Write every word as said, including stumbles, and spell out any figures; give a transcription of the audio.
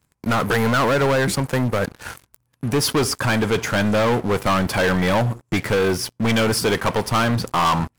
not bring them out right away or something, but... This was kind of a trend, though, with our entire meal, because we noticed it a couple times. Um,